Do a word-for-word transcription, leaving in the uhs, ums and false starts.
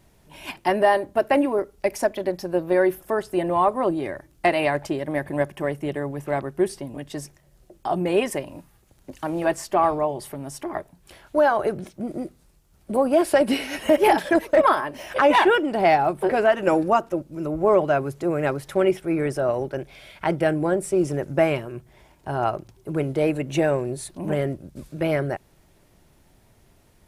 And then, but then you were accepted into the very first, the inaugural year at A R T, at American Repertory Theater, with Robert Brustein, which is amazing. I mean, you had star roles from the start. Well, it, well, yes, I did. Yeah, come on. I yeah. shouldn't have, because I didn't know what the, in the world I was doing. I was twenty-three years old, and I'd done one season at BAM uh, when David Jones mm-hmm. ran BAM. That